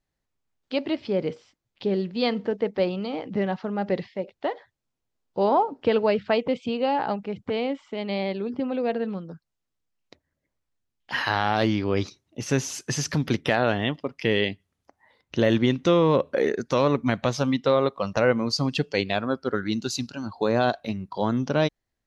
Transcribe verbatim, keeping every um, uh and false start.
¿Qué prefieres? ¿Que el viento te peine de una forma perfecta o que el wifi te siga aunque estés en el último lugar del mundo? Ay, güey. Esa es, esa es complicada, ¿eh? Porque la del viento, eh, todo lo- me pasa a mí todo lo contrario. Me gusta mucho peinarme, pero el viento siempre me juega en contra.